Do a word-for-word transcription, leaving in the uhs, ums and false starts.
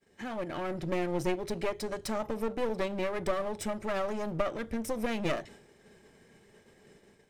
How an armed man was able to get to the top of a building near a Donald Trump rally in Butler, Pennsylvania.